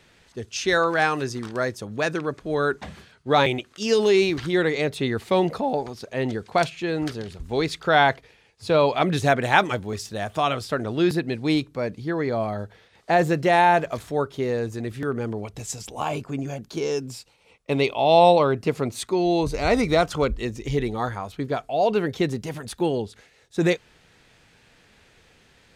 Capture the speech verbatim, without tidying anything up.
the chair around as he writes a weather report. Ryan Ely here to answer your phone calls and your questions. There's a voice crack. So I'm just happy to have my voice today. I thought I was starting to lose it midweek, but here we are. As a dad of four kids, and if you remember what this is like when you had kids, and they all are at different schools, and I think that's what is hitting our house. We've got all different kids at different schools. So they